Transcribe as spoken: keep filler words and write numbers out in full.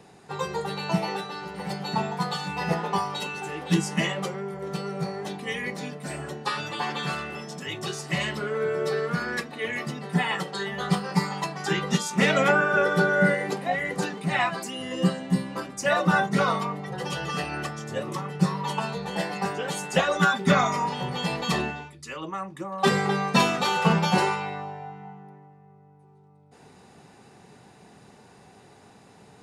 Take this hammer and carry to Captain. Take this hammer and carry to Captain. Take this hammer and carry to Captain. Tell him I'm gone. Tell him I'm gone. Just tell him I'm gone. Tell him I'm gone.